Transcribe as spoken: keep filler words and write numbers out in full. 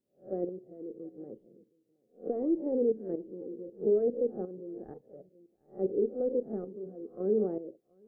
planning permit information. Planning permit information is notoriously challenging to access, as each local council has its own way